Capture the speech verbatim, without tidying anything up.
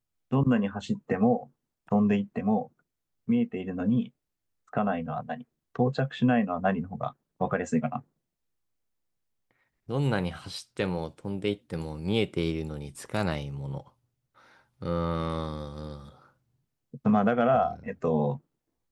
どんなに走っても、飛んでいっても、見えているのに、つかないのは何？到着しないのは何の方がわかりやすいかな？どんなに走っても飛んでいっても見えているのにつかないもの。うーん。まあだから、えっと、